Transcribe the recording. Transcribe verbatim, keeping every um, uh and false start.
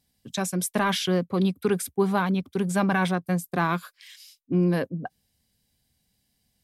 czasem straszy, po niektórych spływa, niektórych zamraża ten strach.